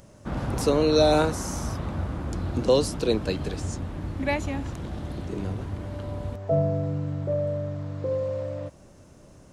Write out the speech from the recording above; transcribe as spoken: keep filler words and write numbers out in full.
Son las dos treinta y tres. Gracias. De nada.